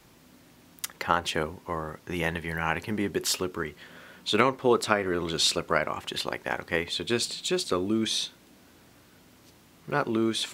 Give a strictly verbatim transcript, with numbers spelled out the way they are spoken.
concho or the end of your knot. It can be a bit slippery. So don't pull it tight or it'll just slip right off just like that, okay? So just, just a loose, not loose,